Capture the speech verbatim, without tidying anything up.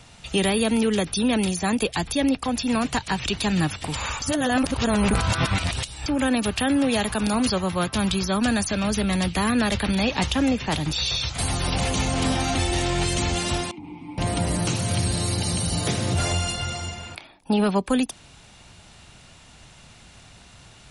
Iray amin'ny olona dimy amin'izany dia aty amin'ny kontinanta afrikanina avokoa. Olana efatrano no hiaraka aminao amin'izao vaovao atoandro izao, manasanao izay mianadahy anaraka aminay hatramin'ny farany. Ny vaovao politika